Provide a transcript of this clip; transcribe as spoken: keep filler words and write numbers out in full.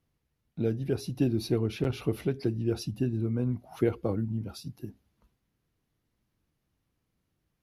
La diversité de ses recherches reflète la diversité des domaines couverts par l'université.